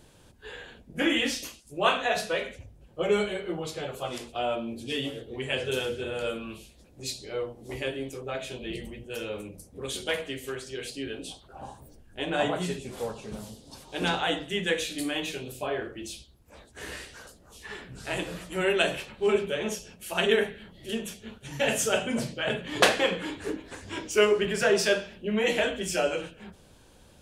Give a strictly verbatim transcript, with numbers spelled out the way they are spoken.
There is one aspect. Oh no, it, it was kind of funny. Um, today we had the, the um, this uh, we had the introduction day with the um, prospective first year students, and How I much did, did you torture them? And I, I did actually mention the fire pits. And you were like, all tense, fire pit, that sounds bad. So because I said you may help each other.